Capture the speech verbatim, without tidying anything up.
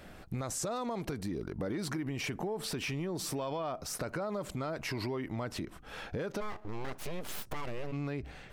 На самом-то деле Борис Гребенщиков сочинил слова Стаканов на чужой мотив. Это мотив старинный,